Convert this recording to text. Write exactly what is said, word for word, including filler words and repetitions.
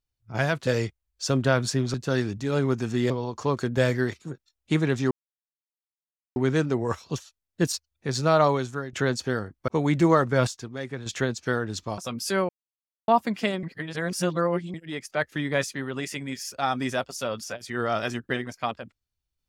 I have to say, sometimes seems to tell you that dealing with the V M, cloak and dagger, even if you're within the world, it's it's not always very transparent, but, but we do our best to make it as transparent as possible. Awesome. So often can is there what do you expect for you guys to be releasing these um, these episodes as you're uh, as you're creating this content?